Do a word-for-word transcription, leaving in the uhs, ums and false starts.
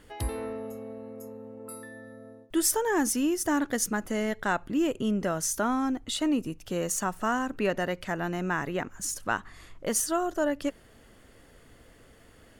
دوستان عزیز، در قسمت قبلی این داستان شنیدید که سفر بیادر کلان مریم است و اصرار داره که